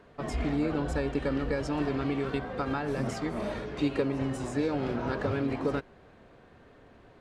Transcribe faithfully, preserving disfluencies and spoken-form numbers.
particulier, donc ça a été comme l'occasion de m'améliorer pas mal là-dessus. Puis comme il me disait, on a quand même des cours